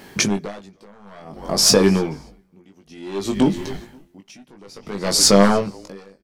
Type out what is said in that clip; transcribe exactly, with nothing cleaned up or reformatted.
Continuidade, então, a, a série no, no livro de Êxodo. O título dessa pregação é